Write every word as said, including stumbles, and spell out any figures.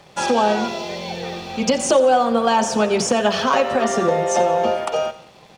One. You did so well on the last one, you set a high precedent, so